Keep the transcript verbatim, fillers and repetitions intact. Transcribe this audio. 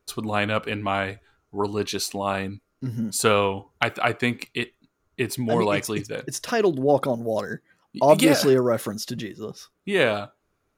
would line up in my religious line. Mm-hmm. So I th- I think it it's more I mean, likely it's, it's, that it's titled Walk on Water. Obviously yeah. a reference to Jesus. Yeah.